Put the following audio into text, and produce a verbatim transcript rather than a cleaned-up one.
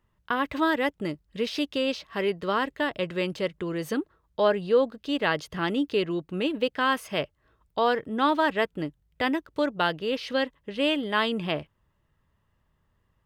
आठवां रत्न ऋषिकेश हरिद्वार का adventure tourism और योग की राजधानी के रूप में विकास है और नौवां रत्न टनकपुर बागेश्वर रेल लाइन है।